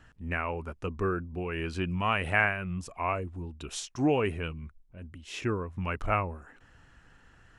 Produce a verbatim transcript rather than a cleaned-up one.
Now that the bird boy is in my hands, I will destroy him and be sure of my power.